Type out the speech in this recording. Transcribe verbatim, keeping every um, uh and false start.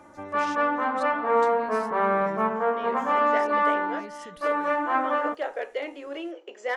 exam में क्या करते हैं ड्यूरिंग एग्जाम